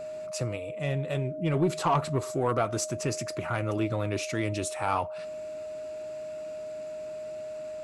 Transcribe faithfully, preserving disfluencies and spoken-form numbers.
to me. And, and, you know, we've talked before about the statistics behind the legal industry and just how